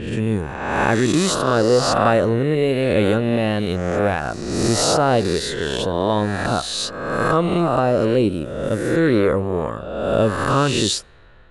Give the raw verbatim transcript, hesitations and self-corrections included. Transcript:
I reduced my list by eliminating a young man in drab whose side whiskers and long cuffs, accompanied by a lady of thirty or more, of conscious